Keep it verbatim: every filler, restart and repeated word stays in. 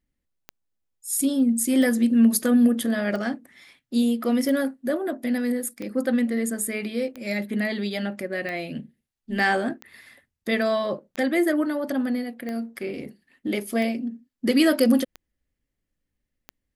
Sí, sí, las vi, me gustaron mucho, la verdad. Y como mencionas, da una pena a veces que justamente de esa serie eh, al final el villano quedara en nada, pero tal vez de alguna u otra manera creo que le fue, debido a que muchas